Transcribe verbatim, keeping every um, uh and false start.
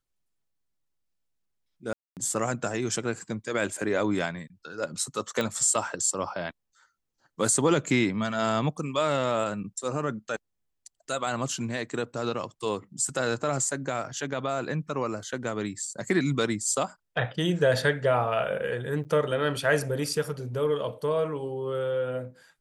لا الصراحه انت حقيقي وشكلك انت متابع الفريق قوي يعني انت- لا بس انت بتتكلم في الصح الصراحه يعني. بس بقول لك ايه، ما انا ممكن بقى نتفرج طيب، طيب على ماتش النهائي كده بتاع دوري الابطال. بس انت يا ترى هتشجع هتشجع بقى الانتر ولا هتشجع باريس؟ اكيد الباريس صح. اكيد اشجع الانتر، لان انا مش عايز باريس ياخد الدوري الابطال و...